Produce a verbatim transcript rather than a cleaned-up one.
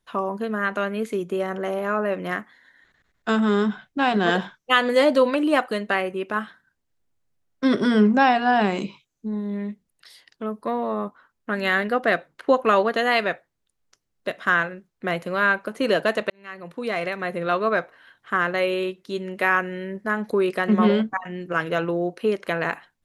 ท้องขึ้นมาตอนนี้สี่เดือนแล้วอะไรแบบเนี้ยอ่าฮะได้นะงานมันจะได้ดูไม่เรียบเกินไปดีปะอืมอืมได้ได้อืมแล้วก็บางงานก็แบบพวกเราก็จะได้แบบแบบหาหมายถึงว่าก็ที่เหลือก็จะเป็นงานของผู้ใหญ่แล้วหมายถึงเราก็แบบหาอะไรกินกันนั่งคุยกันเมาอือฮึกันหลังจากรู้เพศกันแล้ว